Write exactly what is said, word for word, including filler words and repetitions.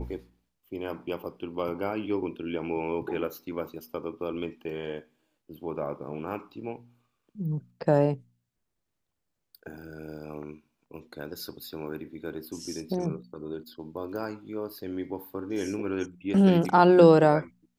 Che fine abbia fatto il bagaglio, controlliamo che la stiva sia stata totalmente svuotata. Un attimo. Ok. Ehm, ok, adesso possiamo verificare subito Sì. insieme lo stato del suo bagaglio. Se mi può fornire il numero del biglietto di Mm, ticket del Allora, bagaglio.